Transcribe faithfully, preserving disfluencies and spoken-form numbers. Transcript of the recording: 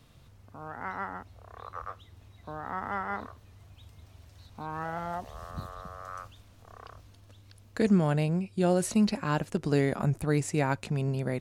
Good morning. You're listening to Out of the Blue on three C R Community Radio.